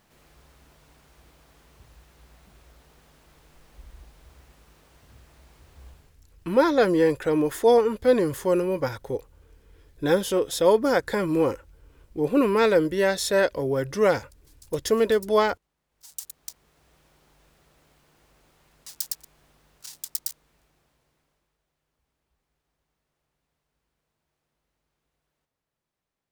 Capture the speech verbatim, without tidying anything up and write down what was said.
Malam yɛ nkramofo mpanimfo no mu baako. Nanso sɛ wo ba kan mu a, wo hunu Malam bia sɛ ɔwɔ aduru a otumi de boa